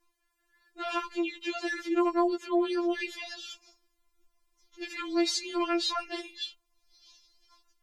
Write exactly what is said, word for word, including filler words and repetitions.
How can you do that if you don't know what the way of life is? If you only see you on Sundays?